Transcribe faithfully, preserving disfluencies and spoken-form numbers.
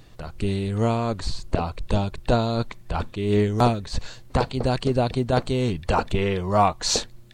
Ducky Rugs, duck, duck, duck, Ducky Rugs, ducky, ducky, ducky, ducky, Ducky Rugs.